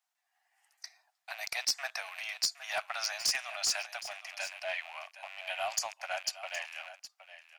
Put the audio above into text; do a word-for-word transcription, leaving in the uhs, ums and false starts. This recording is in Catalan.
En aquests meteorits hi ha presència d'una certa quantitat d'aigua o minerals alterats per ella.